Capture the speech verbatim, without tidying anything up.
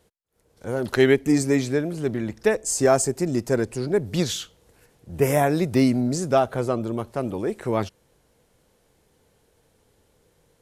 Efendim, kıymetli izleyicilerimizle birlikte siyasetin literatürüne bir değerli deyimimizi daha kazandırmaktan dolayı Kıvanç